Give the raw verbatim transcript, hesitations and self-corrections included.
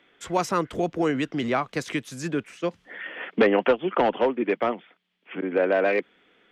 soixante-trois virgule huit milliards. Qu'est-ce que tu dis de tout ça? Bien, ils ont perdu le contrôle des dépenses. C'est la, la, la